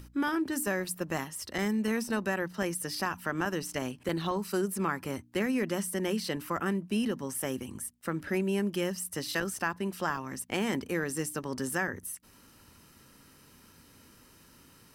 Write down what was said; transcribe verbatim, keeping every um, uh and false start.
Mom deserves the best, and there's no better place to shop for Mother's Day than Whole Foods Market. They're your destination for unbeatable savings, from premium gifts to show-stopping flowers and irresistible desserts.